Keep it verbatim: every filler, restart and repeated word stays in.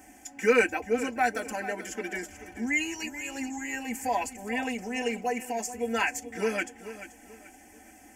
Good. That wasn't bad that time. Now we're just going to do really, really, really fast. Really, really way faster than that. Good.